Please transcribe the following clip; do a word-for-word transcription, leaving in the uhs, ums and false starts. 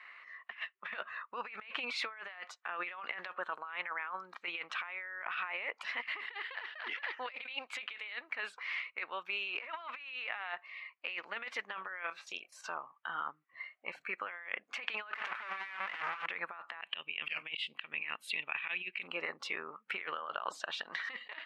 We'll be making sure that uh, we don't end up with a line around the entire Hyatt waiting to get in, because it will be it will be uh, a limited number of seats. So um, if people are taking a look at the program and wondering about that, there'll be information coming out soon about how you can get into Peter Liljedahl's session.